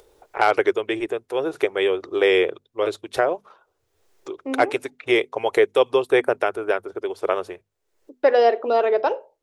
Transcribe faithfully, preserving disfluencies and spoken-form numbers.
al reggaetón viejito entonces, que medio le lo has escuchado. Tú- ¿A Ujú. quién te- que- como que top dos de cantantes de antes que te gustaran así? Pero de, como de reggaetón.